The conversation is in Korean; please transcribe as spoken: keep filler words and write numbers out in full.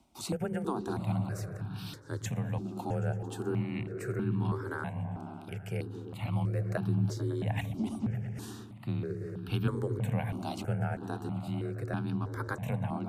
세 번 정도 왔다 갔다 하는 것 같습니다. 줄을 놓고 줄을 줄을 뭐 하나 이렇게 잘못 맸다든지 아니면 그 배변 봉투를 안 가지고 나왔다든지 그 다음에 뭐 바깥으로 나올